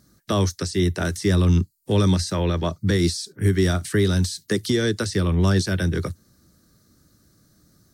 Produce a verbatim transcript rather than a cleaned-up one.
tausta siitä, että siellä on olemassa oleva base hyviä freelance-tekijöitä. Siellä on lainsäädäntö, joka